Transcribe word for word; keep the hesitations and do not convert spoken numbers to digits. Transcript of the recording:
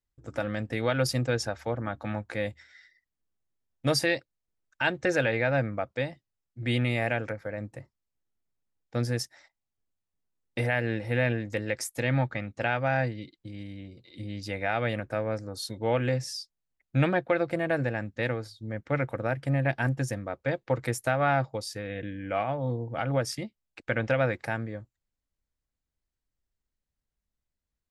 Totalmente. Igual lo siento de esa forma, como que, no sé, antes de la llegada de Mbappé, Vini era el referente. Entonces, era el, era el del extremo que entraba y, y, y llegaba y anotaba los goles. No me acuerdo quién era el delantero. ¿Me puede recordar quién era antes de Mbappé? Porque estaba José Lau, algo así, pero entraba de cambio.